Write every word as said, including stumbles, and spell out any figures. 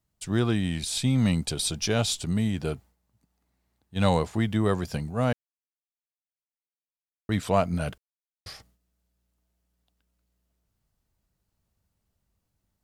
it's really seeming to suggest to me that, you know, if we do everything right, we flatten that curve.